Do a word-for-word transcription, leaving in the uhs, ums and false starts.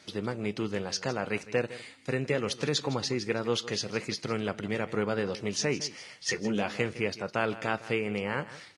de magnitud en la escala Richter frente a los tres coma seis grados que se registró en la primera prueba de dos mil seis. Según la agencia estatal K C N A,